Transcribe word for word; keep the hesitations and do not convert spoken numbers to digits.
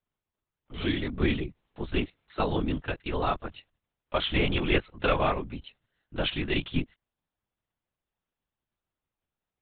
Жили-были Пузырь, Соломинка и Лапоть. Пошли они в лес дрова рубить. Дошли до реки